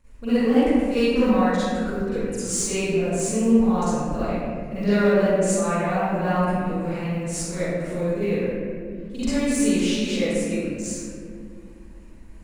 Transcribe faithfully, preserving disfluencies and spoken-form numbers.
When at length the fateful march of the Cuthberts was stayed by the single pause of play, and Darrow led Miss Lyra out on the balcony overhanging the square before the theatre, he turned to see if she shared his feelings.